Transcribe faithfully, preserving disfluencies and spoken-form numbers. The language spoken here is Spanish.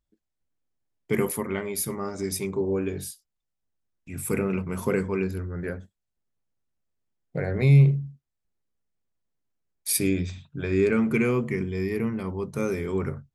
pero Forlán hizo más de cinco goles y fueron los mejores goles del Mundial. Para mí, sí, le dieron, creo que le dieron la bota de oro.